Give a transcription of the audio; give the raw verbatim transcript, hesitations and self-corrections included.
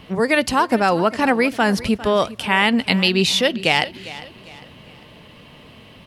We're going to talk about what kind of refunds people can and maybe should get